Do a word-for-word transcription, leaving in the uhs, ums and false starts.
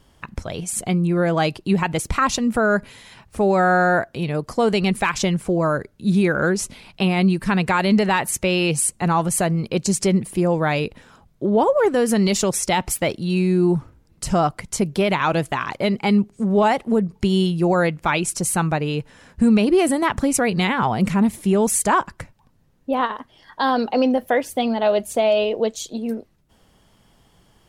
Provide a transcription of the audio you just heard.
place, and you were like, you had this passion for for you know clothing and fashion for years, and you kind of got into that space, and all of a sudden it just didn't feel right. What were those initial steps that you took to get out of that, and and what would be your advice to somebody who maybe is in that place right now and kind of feels stuck? Yeah, um, I mean, the first thing that I would say, which you